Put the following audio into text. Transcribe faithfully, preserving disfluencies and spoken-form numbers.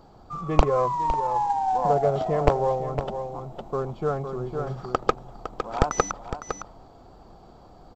Video. Video. I got the camera rolling, rolling for insurance reasons.